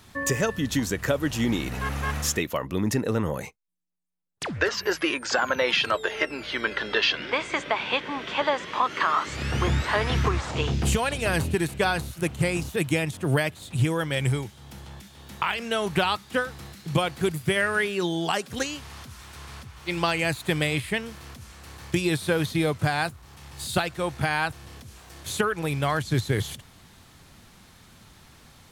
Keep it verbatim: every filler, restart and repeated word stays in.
to help you choose the coverage you need. State Farm, Bloomington, Illinois. This is the examination of the hidden human condition. This is the Hidden Killers podcast with Tony Bruschi. Joining us to discuss the case against Rex Heuermann, who I'm no doctor, but could very likely, in my estimation, be a sociopath, psychopath, certainly narcissist.